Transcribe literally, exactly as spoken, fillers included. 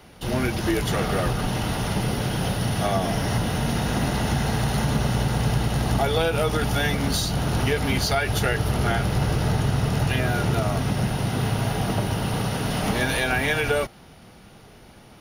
wanted to be a truck driver. Um, I let other things get me sidetracked from that, and um, and, and I ended up